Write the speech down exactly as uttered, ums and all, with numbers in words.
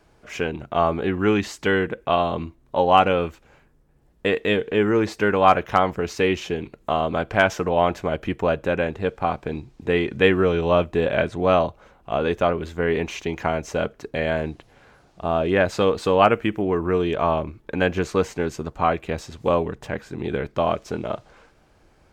Um, it really stirred um, a lot of it, it, it really stirred a lot of conversation. Um, I passed it along to my people at Dead End Hip Hop, and they, they really loved it as well. Uh, they thought it was a very interesting concept, and uh, yeah, so so a lot of people were really, um, and then just listeners of the podcast as well, were texting me their thoughts, and uh,